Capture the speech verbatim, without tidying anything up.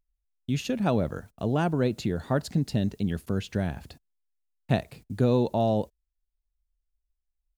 You should, however, elaborate to your heart's content in your first draft. Heck, go all